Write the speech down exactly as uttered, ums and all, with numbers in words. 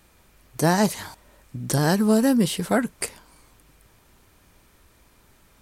Der, der var det mye folk.